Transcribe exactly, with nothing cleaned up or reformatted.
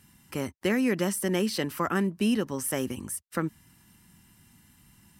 They're your destination for unbeatable savings, from